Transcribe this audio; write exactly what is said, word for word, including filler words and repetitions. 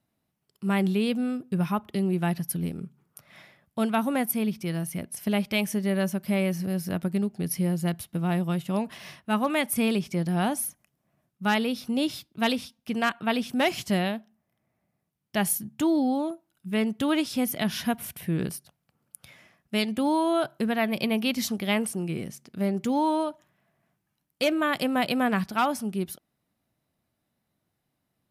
mein Leben überhaupt irgendwie weiterzuleben. Und warum erzähle ich dir das jetzt? Vielleicht denkst du dir das, okay, es ist aber genug mit hier Selbstbeweihräucherung. Warum erzähle ich dir das? Weil ich nicht, weil ich gena- weil ich möchte, dass du, wenn du dich jetzt erschöpft fühlst, wenn du über deine energetischen Grenzen gehst, wenn du immer, immer, immer nach draußen gibst